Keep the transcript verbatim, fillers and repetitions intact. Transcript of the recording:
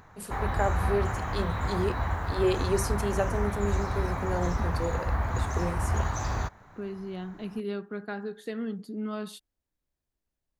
Eu fui para Cabo Verde e, e, e, e eu senti exatamente a mesma coisa quando ela me contou a, a experiência. Pois é, aquilo eu por acaso eu gostei muito. Nós